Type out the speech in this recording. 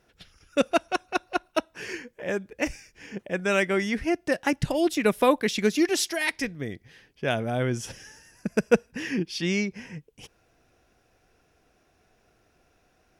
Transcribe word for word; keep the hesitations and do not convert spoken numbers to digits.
and and then I go, you hit the, I told you to focus. She goes, you distracted me. Yeah, I was, she...